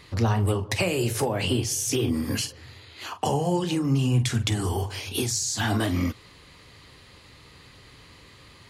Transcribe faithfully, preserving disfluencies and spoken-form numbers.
Bloodline will pay for his sins. All you need to do is summon